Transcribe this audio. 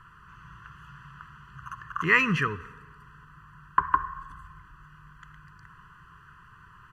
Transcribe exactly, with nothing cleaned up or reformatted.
The angel